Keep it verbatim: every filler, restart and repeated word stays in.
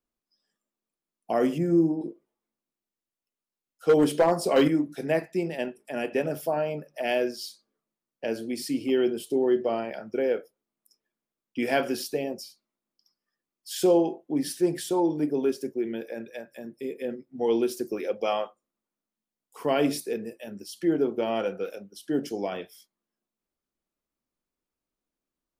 Are you co-responsible? Are you connecting and, and identifying as, as we see here in the story by Andreev? Do you have this stance? So we think so legalistically and, and, and, and moralistically about Christ and, and the Spirit of God and the, and the spiritual life.